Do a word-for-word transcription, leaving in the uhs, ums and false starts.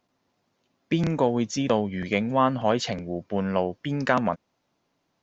邊個會知道愉景灣海澄湖畔路邊間民